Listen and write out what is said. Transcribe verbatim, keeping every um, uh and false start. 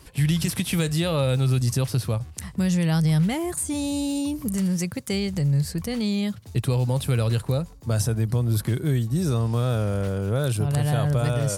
Julie, qu'est-ce que tu vas dire à nos auditeurs ce soir ? Moi, je vais leur dire merci de nous écouter, de nous soutenir. Et toi, Robin, tu vas leur dire quoi ? Bah, ça dépend de ce que eux ils disent. Hein. Moi, euh, voilà, je oh préfère là là, pas.